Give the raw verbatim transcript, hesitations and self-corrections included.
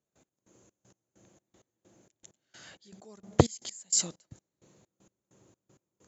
егор письки сосет